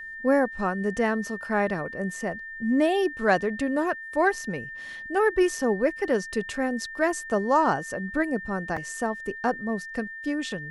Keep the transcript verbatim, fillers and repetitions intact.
Whereupon the damsel cried out and said, Nay, brother, do not force me, nor be so wicked as to transgress the laws and bring upon thyself the utmost confusion.